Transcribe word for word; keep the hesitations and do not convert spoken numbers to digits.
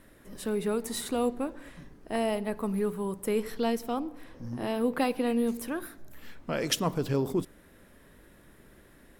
Sowieso te slopen. Uh, en daar kwam heel veel tegengeluid van. Uh, hoe kijk je daar nu op terug? Maar ik snap het heel goed.